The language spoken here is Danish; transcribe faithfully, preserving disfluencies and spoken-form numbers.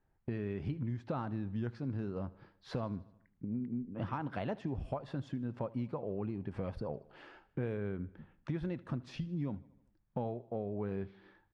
øh, helt nystartede virksomheder, som har en relativt høj sandsynlighed for ikke at overleve det første år. Øh, det er jo sådan et kontinuum, og, og, øh,